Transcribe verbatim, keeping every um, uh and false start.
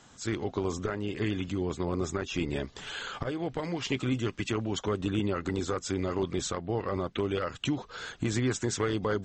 около зданий религиозного назначения. А его помощник, лидер петербургского отделения организации «Народный собор» Анатолий Артюх, известный своей борьбой